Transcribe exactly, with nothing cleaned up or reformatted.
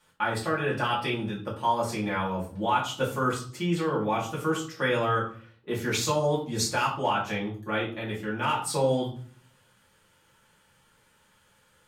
I started adopting the, the policy now of watch the first teaser or watch the first trailer. If you're sold, you stop watching, right? And if you're not sold,